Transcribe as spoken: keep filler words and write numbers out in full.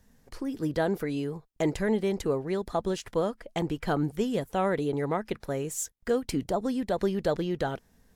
completely done for you, and turn it into a real published book and become the authority in your marketplace, go to w w w dot